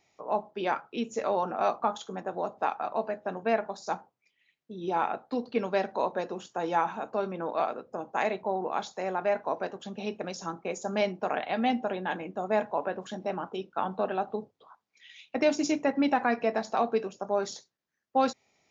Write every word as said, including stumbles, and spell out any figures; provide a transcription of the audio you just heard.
oppia. Itse olen kaksikymmentä vuotta opettanut verkossa ja tutkinut verkko-opetusta ja toiminut tuota, eri kouluasteilla verkko-opetuksen kehittämishankkeissa mentorina, niin tuo verkko-opetuksen tematiikka on todella tuttua. Ja tietysti sitten, että mitä kaikkea tästä opitusta voisi vois